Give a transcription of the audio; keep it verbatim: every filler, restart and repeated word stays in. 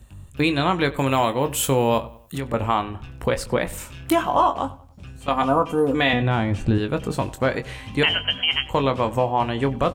För innan han blev kommunalråd så jobbade han på S K F. Jaha. Så han har varit med i näringslivet och sånt. Jag kollar bara, vad har han jobbat